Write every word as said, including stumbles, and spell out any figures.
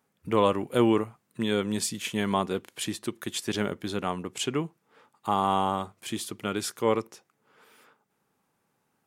dolarů, eur měsíčně máte přístup ke čtyřem epizodám dopředu a přístup na Discord